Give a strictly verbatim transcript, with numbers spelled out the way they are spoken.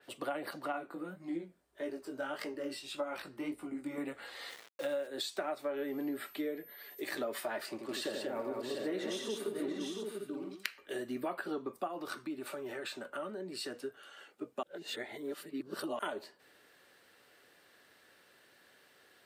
Ons brein gebruiken we nu, heden ten dagen, in deze zwaar gedevolueerde uh, staat waarin we nu verkeerden. Ik geloof vijftien procent. Ja, wat deze stoffen doen, deze stoffen doen uh, die wakkeren bepaalde gebieden van je hersenen aan en die zetten bepaalde hersengebieden uit.